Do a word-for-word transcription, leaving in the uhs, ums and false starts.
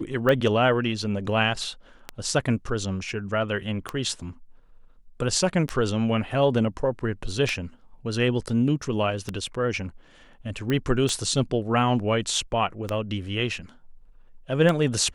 irregularities in the glass, a second prism should rather increase them. But a second prism, when held in appropriate position, was able to neutralize the dispersion and to reproduce the simple round white spot without deviation. Evidently, the